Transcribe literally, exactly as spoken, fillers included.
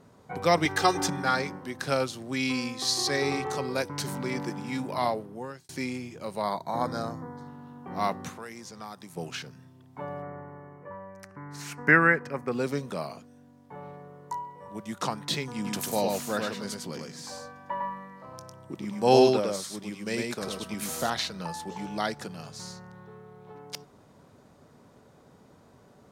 But God, we come tonight because we say collectively that you are worthy of our honor, our praise, and our devotion. Spirit of the living God, would you continue to, to fall fresh in this place? Would you mold us? Would you make us? Would you fashion us? Would you liken us?